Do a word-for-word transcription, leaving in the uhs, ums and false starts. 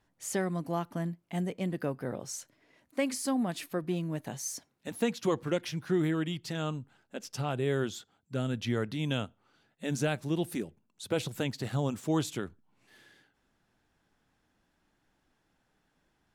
Sarah McLachlan, and the Indigo Girls. Thanks so much for being with us. And thanks to our production crew here at E-Town. That's Todd Ayers, Donna Giardina, and Zach Littlefield. Special thanks to Helen Forster.